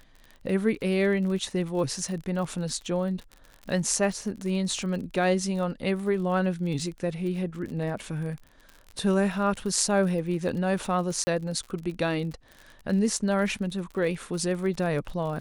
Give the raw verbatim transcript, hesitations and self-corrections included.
every air in which their voices had been oftenest joined, and sat at the instrument gazing on every line of music that he had written out for her, till her heart was so heavy that no farther sadness could be gained, and this nourishment of grief was every day applied.